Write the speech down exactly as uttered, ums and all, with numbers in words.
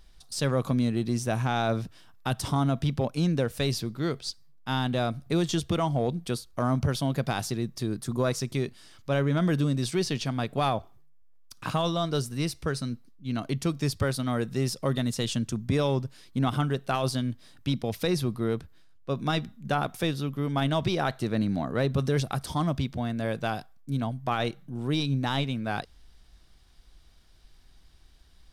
several communities that have a ton of people in their Facebook groups. And uh, it was just put on hold, just our own personal capacity to, to go execute. But I remember doing this research. I'm like, wow, how long does this person, you know, it took this person or this organization to build, you know, one hundred thousand people Facebook group. But my that Facebook group might not be active anymore, right? But there's a ton of people in there that, you know, by reigniting that,